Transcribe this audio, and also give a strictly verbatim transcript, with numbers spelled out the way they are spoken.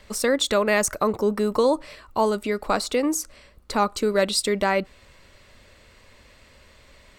Search, don't ask Uncle Google all of your questions. Talk to a registered dietitian.